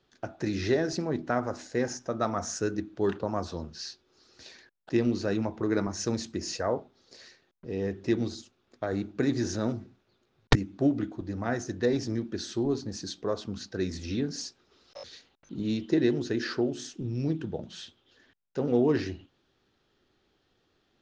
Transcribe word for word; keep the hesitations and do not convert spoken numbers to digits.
a trigésima oitava Festa da Maçã de Porto Amazonas. Temos aí uma programação especial, é, temos aí previsão de público de mais de dez mil pessoas nesses próximos três dias e teremos aí shows muito bons. Então hoje